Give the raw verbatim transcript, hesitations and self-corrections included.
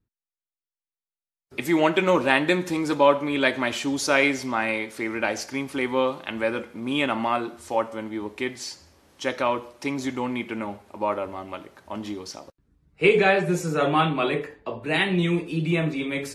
If you want to know random things about me, like my shoe size, my favorite ice cream flavor, and whether me and Amal fought when we were kids, check out Things You Don't Need to Know About Armaan Malik on JioSaavn. Hey guys, this is Armaan Malik, a brand new E D M remix